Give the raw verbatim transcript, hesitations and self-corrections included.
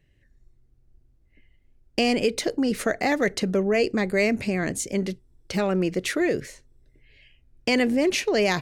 And it took me forever to berate my grandparents into telling me the truth. And eventually I